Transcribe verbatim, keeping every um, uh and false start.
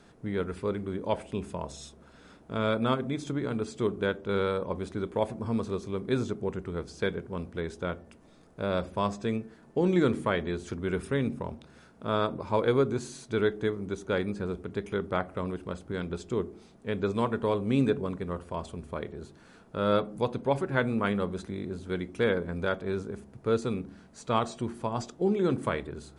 We are referring to the optional fasts. Uh, now, it needs to be understood that uh, obviously the Prophet Muhammad sallallahu alaihi wasallam is reported to have said at one place that uh, fasting only on Fridays should be refrained from. Uh, however, this directive, this guidance has a particular background which must be understood. It does not at all mean that one cannot fast on Fridays. Uh, what the Prophet had in mind obviously is very clear, and that is if the person starts to fast only on Fridays,